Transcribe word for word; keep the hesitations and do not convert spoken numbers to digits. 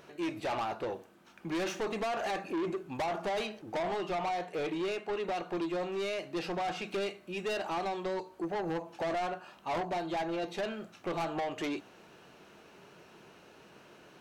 ঈদ জামায়াতও। বৃহস্পতিবার এক ঈদ বার্তায় গণজমায়েত এড়িয়ে পরিবার পরিজন নিয়ে দেশবাসীকে ঈদের আনন্দ উপভোগ করার আহ্বান জানিয়েছেন প্রধানমন্ত্রী।